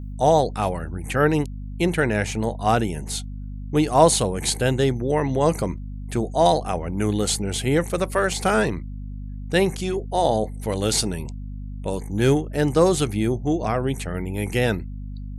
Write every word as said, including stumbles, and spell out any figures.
all our returning international audience. We also extend a warm welcome to all our new listeners here for the first time. Thank you all for listening, both new and those of you who are returning again.